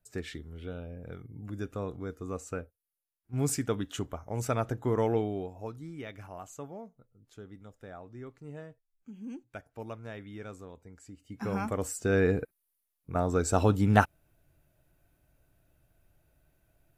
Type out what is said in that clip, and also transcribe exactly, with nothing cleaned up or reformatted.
teším, že bude to, bude to zase, musí to byť čupa. On sa na takú rolu hodí, jak hlasovo, čo je vidno v tej audioknihe, mm-hmm. tak podľa mňa aj výrazovo ten ksichtíkom Aha. proste naozaj sa hodí na